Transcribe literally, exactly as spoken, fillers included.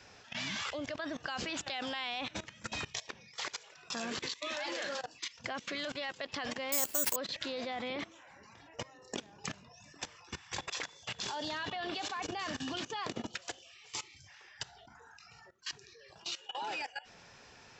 उनके पास काफ़ी स्टेमिना है। हाँ, काफ़ी लोग यहाँ पे थक गए हैं पर कोशिश किए जा रहे हैं। और यहाँ पे उनके पार्टनर गुलशन।